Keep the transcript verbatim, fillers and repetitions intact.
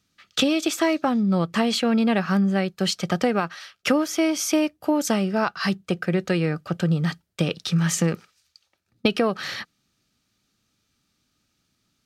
刑事裁判の対象になる犯罪として、例えば強制性交罪が入ってくるということになっていきます。で、今日